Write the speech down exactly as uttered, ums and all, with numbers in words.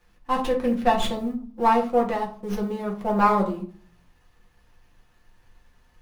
After confession, life or death is a mere formality.